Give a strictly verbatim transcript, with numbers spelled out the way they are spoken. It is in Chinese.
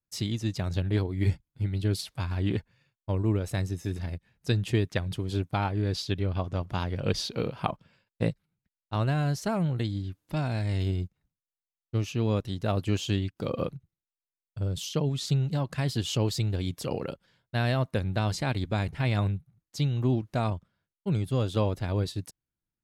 期一直讲成六月，明明就是八月，我录了三十次才正确讲出是八月十六号到八月二十二号。Okay? 好，那上礼拜就是我提到就是一个呃收心要开始收心的一周了，那要等到下礼拜太阳进入到处女座的时候才会是